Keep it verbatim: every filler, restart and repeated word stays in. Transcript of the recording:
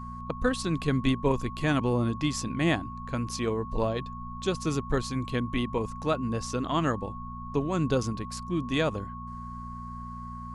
"A person can be both a cannibal and a decent man," Kanzio replied, "just as a person can be both gluttonous and honorable. The one doesn't exclude the other."